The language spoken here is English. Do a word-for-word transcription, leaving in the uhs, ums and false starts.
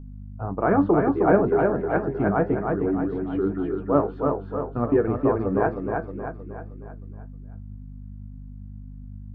Um, but I also look at the Islanders. Islanders. That's a team I think I think I think surgery as well. Well, well. I don't know if you have any thoughts on that.